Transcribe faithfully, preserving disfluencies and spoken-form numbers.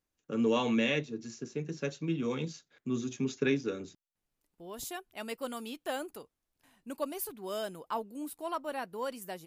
anual média de sessenta e sete milhões nos últimos três anos. Poxa, é uma economia e tanto. No começo do ano, alguns colaboradores da